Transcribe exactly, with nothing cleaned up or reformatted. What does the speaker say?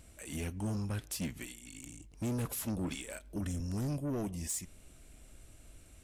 ya Gomba T V ninakufungulia ulimwengu wa ujasiri.